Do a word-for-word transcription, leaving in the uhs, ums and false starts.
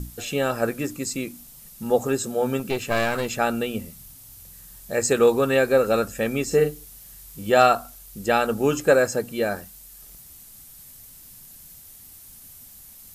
फरमाशियाँ हरगिज़ किसी मुखलिस मोमिन के शायान शान नहीं हैं। ऐसे लोगों ने अगर गलत फहमी से या जानबूझकर ऐसा किया है